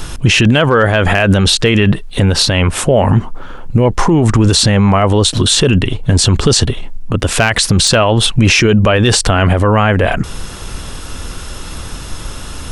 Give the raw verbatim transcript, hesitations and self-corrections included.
We should never have had them stated in the same form, nor proved with the same marvelous lucidity and simplicity, but the facts themselves we should by this time have arrived at.